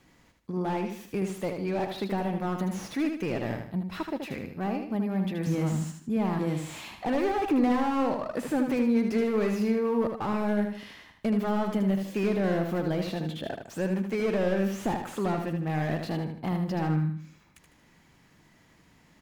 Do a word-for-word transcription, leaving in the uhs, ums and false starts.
life is that you actually got involved in street theater and puppetry, right? When you were in Jerusalem. Yes. Yeah. Yes. And I feel like now something you do is you are involved in the theater of relationships and the theater of sex, love, and marriage. And, and um,